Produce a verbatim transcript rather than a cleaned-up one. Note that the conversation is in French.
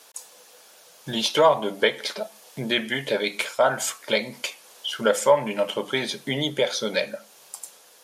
L'histoire de Bechtle débute avec Ralph Klenk sous la forme d'une entreprise unipersonnelle.